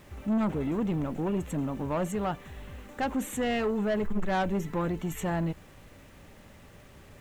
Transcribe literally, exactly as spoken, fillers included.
Mnogo ljudi, mnogo ulica, mnogo vozila. Kako se u velikom gradu izboriti sa ne...